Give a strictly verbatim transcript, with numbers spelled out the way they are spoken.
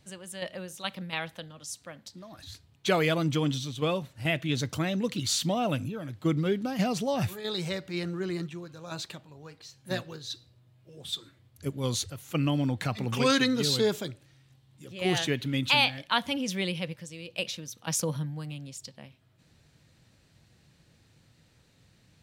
It was a, it was like a marathon, not a sprint. Nice. Joey Allen joins us as well, happy as a clam. Look, he's smiling. You're in a good mood, mate. How's life? Really happy and really enjoyed the last couple of weeks. That yeah. was awesome. It was a phenomenal couple Including of weeks. Including the surfing. Of yeah. course you had to mention and that. I think he's really happy because he actually was. I saw him winging yesterday.